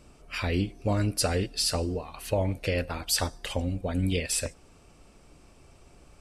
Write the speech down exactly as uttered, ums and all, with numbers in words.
喺灣仔秀華坊嘅垃圾桶搵野食